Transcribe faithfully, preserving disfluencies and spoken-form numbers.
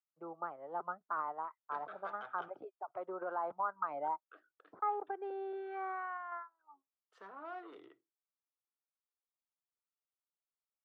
ดูใหม่แล้วละมั้งตายแล้วตายแล้วฉันต้องนั่งทำไม่ชินกลับไปดูโดราเอมอนใหม่แล้วใช่เปล่าเนี่ยใช่